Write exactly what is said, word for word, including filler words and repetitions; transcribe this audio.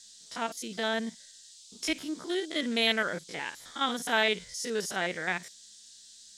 autopsy done to conclude the manner of death, homicide, suicide, or accident.